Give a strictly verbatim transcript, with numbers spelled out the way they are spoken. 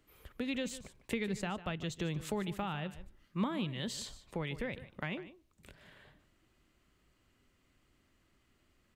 We could just figure this out by just doing forty-five minus forty-three, right?